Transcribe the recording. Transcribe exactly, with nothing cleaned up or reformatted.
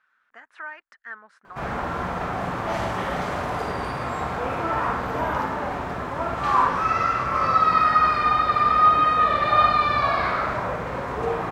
That's right, Amos Nolan.